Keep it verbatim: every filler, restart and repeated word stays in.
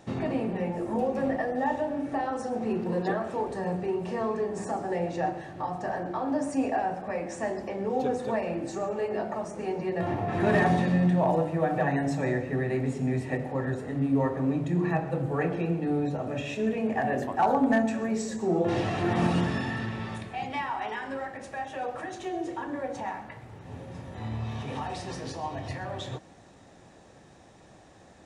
Good evening. More than eleven thousand people are now thought to have been killed in southern Asia after an undersea earthquake sent enormous waves rolling across the Indian Ocean. Good afternoon to all of you. I'm Diane Sawyer here at A B C News headquarters in New York, and we do have the breaking news of a shooting at an elementary school. And now, an on the record special, Christians under attack. The ISIS Islamic terrorist